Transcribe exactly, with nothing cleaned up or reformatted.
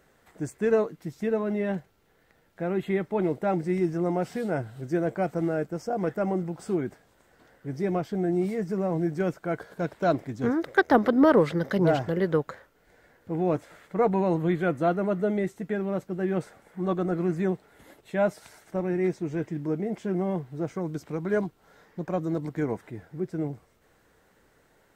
Тестирование. Короче, я понял, там, где ездила машина, где накатана это самое, там он буксует. Где машина не ездила, он идет как, как танк идет. Ну, а там подморожено, конечно, да. Ледок. Вот. Пробовал выезжать задом в одном месте первый раз, когда вез, много нагрузил. Сейчас второй рейс уже чуть было меньше, но зашел без проблем. Но, правда, на блокировке. Вытянул.